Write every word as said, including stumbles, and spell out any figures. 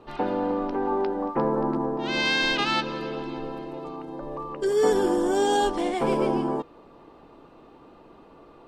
Ooh, babe.